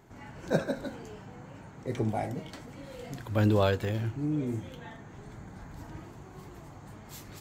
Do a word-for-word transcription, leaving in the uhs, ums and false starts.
Eh, combine. Combine Duarte. Hmm.